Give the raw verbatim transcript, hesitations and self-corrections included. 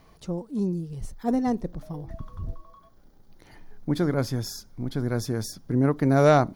Cho Íñiguez. Adelante, por favor. Muchas gracias, muchas gracias. Primero que nada,